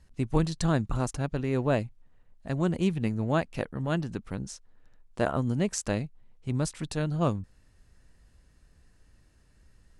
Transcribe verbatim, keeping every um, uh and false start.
The appointed time passed happily away, and one evening the White Cat reminded the Prince that on the next day he must return home.